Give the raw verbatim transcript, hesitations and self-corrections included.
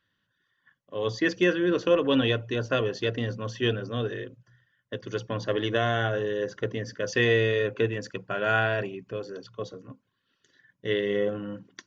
O si es que has vivido solo, bueno, ya, ya sabes, ya tienes nociones, ¿no? De, de tus responsabilidades, qué tienes que hacer, qué tienes que pagar y todas esas cosas, ¿no? Eh,